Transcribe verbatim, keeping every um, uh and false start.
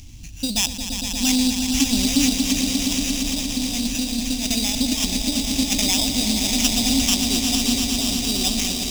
คือแบบมันทำอย่างนี้มันคือคือกันแล้วทุกอย่างมันพูดกันแล้วโอเคมันจะทำก็ต้องทำคือคือแล้วไง